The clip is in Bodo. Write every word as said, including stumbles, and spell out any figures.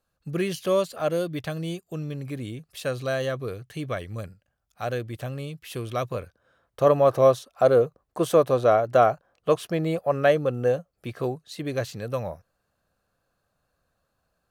वृषध्वज आरो बिथांनि उनमोनगिरि फिसाज्लायाबो थैबाय मोन आरो बिथांनि फिसौज्लाफोर धर्मध्वज आरो कुशध्वजआ दा लक्ष्मीनि अननाय मोननो बिखौ सिबिगासिनो दङ।